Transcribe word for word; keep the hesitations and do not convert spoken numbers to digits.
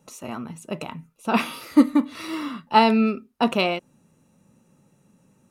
to say on this again. Sorry. um, okay.